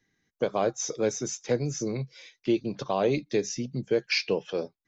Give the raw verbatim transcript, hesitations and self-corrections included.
bereits Resistenzen gegen drei der sieben Wirkstoffe.